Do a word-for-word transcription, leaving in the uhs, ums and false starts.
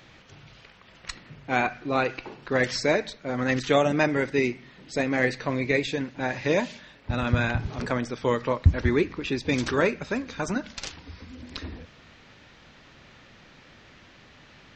Uh, like Greg said, uh, my name is John. I'm a member of the Saint Mary's congregation uh, here, and I'm uh, I'm coming to the four o'clock every week, which has been great, I think, hasn't it?